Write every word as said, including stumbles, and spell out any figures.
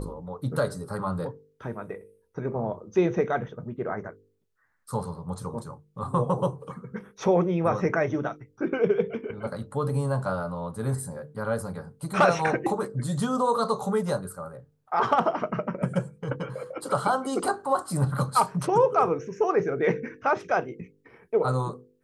そう、もういち対いちで対マンで。対マンで。それも全世界の人が見てる間に。そうそうそう、もちろんもちろん。承認は世界中だって。なんか一方的になんかあのゼレンスキーさんがやられそうな気がする。結局あのコメ柔道家とコメディアンですからね。ちょっとハンディキャップマッチになるかもしれない。あ、そうかも、そうですよね。確かに。でもあの